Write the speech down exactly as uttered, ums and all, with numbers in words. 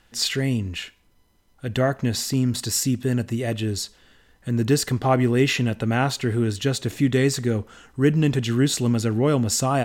It's strange. A darkness seems to seep in at the edges, and the discombobulation at the master who has just a few days ago ridden into Jerusalem as a royal messiah